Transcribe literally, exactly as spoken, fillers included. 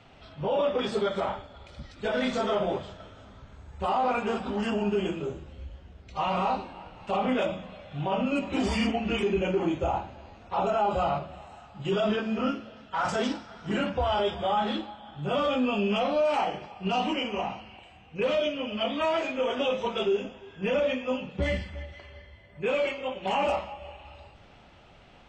Nobel prize പെറ്റ ജഗദീഷ് ചന്ദ്ര ബോസ് தாவரங்களுக்கு உயிர் உண்டு என்று, ஆனால் தமிழன் மண்ணுக்கு உயிர் உண்டு என்று கண்டுபிடித்தார். அதனால்தான் இளம் என்று அசை இருப்பாறை காலில் நிலவென்னும் நல்லாள் நகு என்றார். நிலவென்னும் நல்லாள் என்று வள்ளுவர் சொன்னது நிலவென்னும் பெண், நிலவென்னும் மாதம்.